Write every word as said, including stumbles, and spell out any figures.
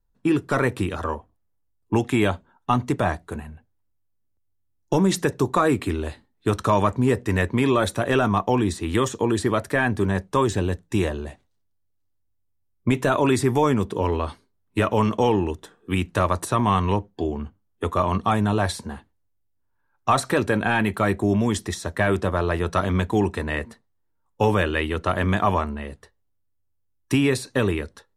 Ilkka Rekiaro. Lukija Antti Pääkkönen. Omistettu kaikille, jotka ovat miettineet millaista elämä olisi, jos olisivat kääntyneet toiselle tielle. Mitä olisi voinut olla ja on ollut, viittaavat samaan loppuun, joka on aina läsnä. Askelten ääni kaikuu muistissa käytävällä, jota emme kulkeneet, ovelle, jota emme avanneet. T S Eliot.